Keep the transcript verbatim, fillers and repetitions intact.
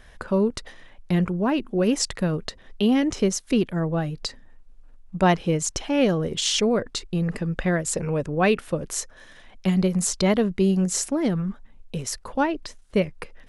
coat and white waistcoat, and his feet are white. But his tail is short in comparison with Whitefoot's, and instead of being slim, is quite thick,